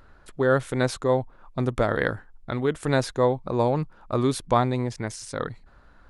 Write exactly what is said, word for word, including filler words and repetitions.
wear Finnesko on the barrier, and with Finnesko alone, a loose binding is necessary.